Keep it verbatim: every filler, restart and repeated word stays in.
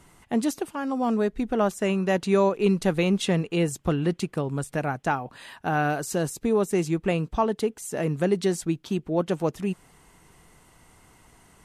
And just a final one where people are saying that your intervention is political, Mister Ratau. Uh, Sir Spiwo says you're playing politics. In villages, we keep water for three